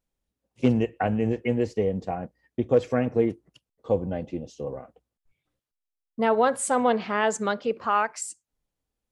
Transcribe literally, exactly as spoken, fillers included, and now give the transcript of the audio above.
in, the, and in, in this day and time, because frankly, COVID nineteen is still around. Now, once someone has monkeypox,